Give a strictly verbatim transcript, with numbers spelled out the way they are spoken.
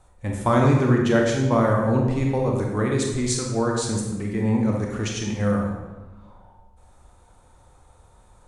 And finally, the rejection by our own people of the greatest piece of work since the beginning of the Christian era.